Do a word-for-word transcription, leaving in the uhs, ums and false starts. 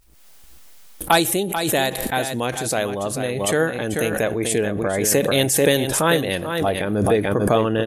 I think I that think as that much as I love nature, nature and think that we should embrace it and spend time in it, like I'm a big proponent